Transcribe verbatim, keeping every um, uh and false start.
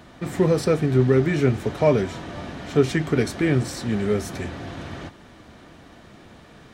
threw herself into revision for college so she could experience university.